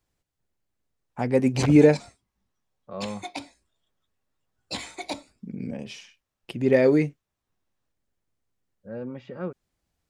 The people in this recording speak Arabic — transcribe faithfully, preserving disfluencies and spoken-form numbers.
حاجة دي كبيرة. اه. ماشي. كبيرة قوي. آه، مش قوي.